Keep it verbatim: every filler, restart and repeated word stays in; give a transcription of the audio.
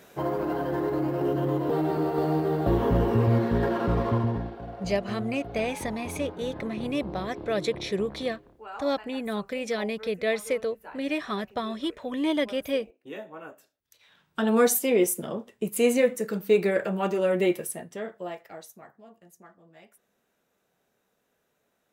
जब हमने तय समय से एक महीने बाद प्रोजेक्ट शुरू किया, तो अपनी नौकरी जाने के डर से तो मेरे हाथ पाँव ही फूलने लगे थे। On a more serious note, it's easier to configure a modular data center like our SmartMod and SmartMod Max.